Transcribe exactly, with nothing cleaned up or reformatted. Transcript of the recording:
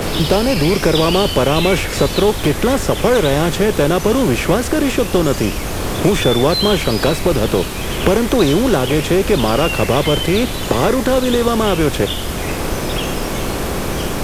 ચિંતાને દૂર કરવામાં પરામર્શ સત્રો કેટલા સફળ રહ્યા છે તેના પર હું વિશ્વાસ કરી શકતો નથી. હું શરૂઆતમાં શંકાસ્પદ હતો, પરંતુ એવું લાગે છે કે મારા ખભા પરથી ભાર ઉઠાવી લેવામાં આવ્યો છે.